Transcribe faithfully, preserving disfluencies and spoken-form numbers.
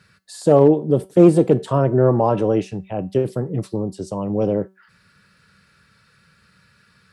So the phasic and tonic neuromodulation had different influences on whether